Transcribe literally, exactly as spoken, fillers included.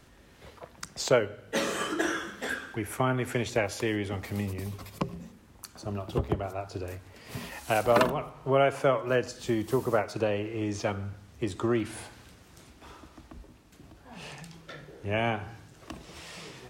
So, we've finally finished our series on communion, so I'm not talking about that today. Uh, but what, what I felt led to talk about today is um, is grief. Yeah.